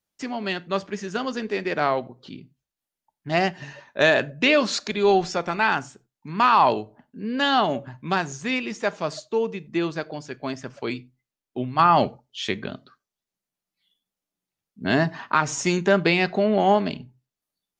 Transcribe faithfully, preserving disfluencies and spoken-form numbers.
nesse momento nós precisamos entender algo aqui, né? É, Deus criou Satanás? Mal? Não, mas ele se afastou de Deus e a consequência foi o mal chegando. Né? Assim também é com o homem.